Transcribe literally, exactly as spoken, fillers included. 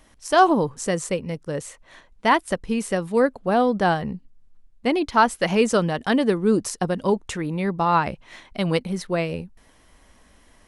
"So," says Saint Nicholas, "that's a piece of work well done." Then he tossed the hazelnut under the roots of an oak tree nearby and went his way.